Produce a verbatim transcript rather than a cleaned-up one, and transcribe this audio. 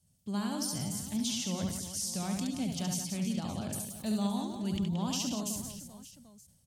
Blouses and shorts starting at just thirty dollars, along with washables.